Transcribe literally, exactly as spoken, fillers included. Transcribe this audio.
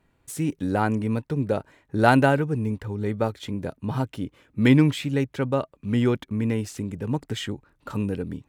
ꯁꯤ ꯂꯥꯟꯒꯤ ꯃꯇꯨꯡꯗ ꯂꯥꯟꯗꯥꯔꯨꯕ ꯅꯤꯡꯊꯧ ꯂꯩꯕꯥꯛꯁꯤꯡꯗ ꯃꯍꯥꯛꯀꯤ ꯃꯤꯅꯨꯡꯁꯤ ꯂꯩꯇ꯭ꯔꯕ ꯃꯤꯑꯣꯠ ꯃꯤꯅꯩꯁꯤꯡꯒꯤꯗꯃꯛꯇꯁꯨ ꯈꯪꯅꯔꯝꯃꯤ꯫